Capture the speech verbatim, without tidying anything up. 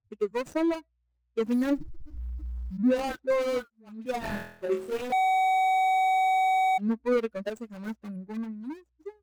y que vos sola, y al final vio a toda la familia crecer, no pudo reconciliarse jamás con ninguno más.